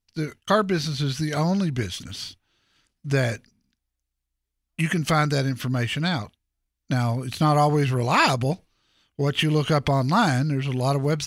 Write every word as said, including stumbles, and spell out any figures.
the car business is the only business that you can find that information out. Now, it's not always reliable. What you look up online, there's a lot of web